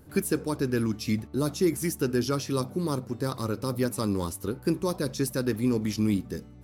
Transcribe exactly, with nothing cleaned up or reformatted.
cât se poate de lucid la ce există deja și la cum ar putea arăta viața noastră când toate acestea devin obișnuite.